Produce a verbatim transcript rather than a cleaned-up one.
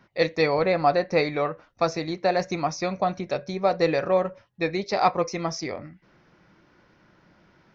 El teorema de Taylor facilita la estimación cuantitativa del error de dicha aproximación.